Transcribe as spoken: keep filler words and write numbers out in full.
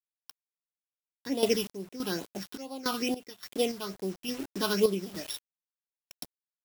En agricultura es troben el límit extrem del cultiu de les oliveres.